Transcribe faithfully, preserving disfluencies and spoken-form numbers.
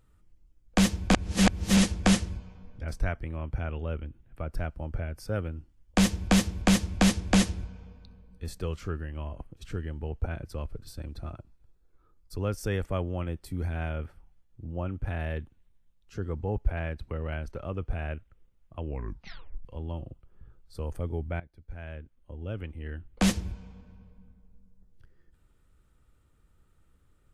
That's tapping on pad eleven. If I tap on pad seven, it's still triggering off. It's triggering both pads off at the same time. So let's say if I wanted to have one pad trigger both pads, whereas the other pad I wanted alone. So if I go back to pad eleven here,